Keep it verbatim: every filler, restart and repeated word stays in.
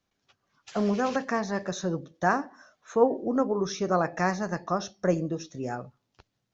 El model de casa que s'adoptà fou una evolució de la casa de cos preindustrial.